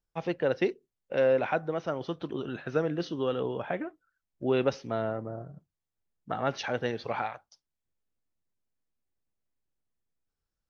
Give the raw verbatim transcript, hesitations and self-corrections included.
في الكاراتيه آه، لحد مثلا وصلت الحزام الاسود ولا حاجه، وبس ما ما ما عملتش حاجه تانية بصراحه، قعدت.